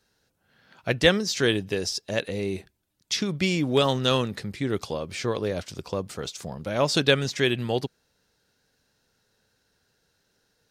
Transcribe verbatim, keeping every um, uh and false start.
I demonstrated this at a to-be well-known computer club shortly after the club first formed. I also demonstrated multiple